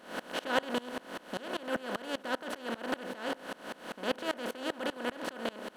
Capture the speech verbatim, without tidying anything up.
ஷாலினி, ஏன் என்னுடைய வரியை தாக்கல் செய்ய மறந்துவிட்டாய்? நேற்று அதை செய்யும்படி உன்னிடம் சொன்னேன்.